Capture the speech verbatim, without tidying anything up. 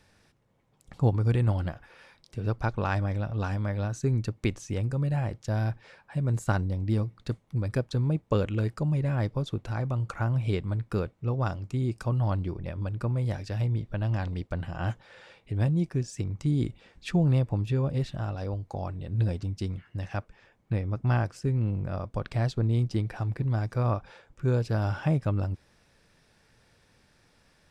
ผมไม่ค่อยได้นอนอ่ะเดี๋ยวสักพักไลน์มาอีกแล้วไลน์มาอีกแล้วซึ่งจะปิดเสียงก็ไม่ได้จะให้มันสั่นอย่างเดียวจะเหมือนกับจะไม่เปิดเลยก็ไม่ได้เพราะสุดท้ายบางครั้งเหตุมันเกิดระหว่างที่เขานอนอยู่เนี่ยมันก็ไม่อยากจะให้มีพนักงานมีปัญหาเห็นไหมนี่คือสิ่งที่ช่วงนี้ผมเชื่อว่า เอช อาร์ หลายองค์กรเนี่ยเหนื่อยจริงๆนะครับเหนื่อยมากๆซึ่งพอดแคสต์วันนี้จริงๆทำขึ้นมาก็เพื่อจะให้กำลัง